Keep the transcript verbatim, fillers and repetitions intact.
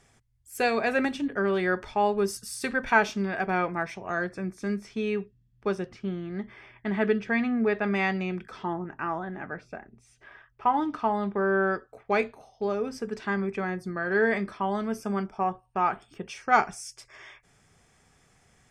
So, as I mentioned earlier, Paul was super passionate about martial arts, and since he was a teen, and had been training with a man named Colin Allen ever since. Paul and Colin were quite close at the time of Joanne's murder, and Colin was someone Paul thought he could trust.